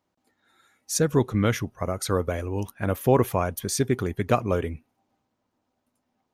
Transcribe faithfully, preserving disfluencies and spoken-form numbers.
Several commercial products are available and are fortified specifically for gut loading.